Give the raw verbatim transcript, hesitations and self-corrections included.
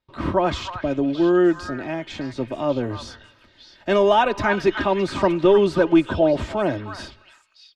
crushed by the words and actions of others. And a lot of times it comes from those that we call friends.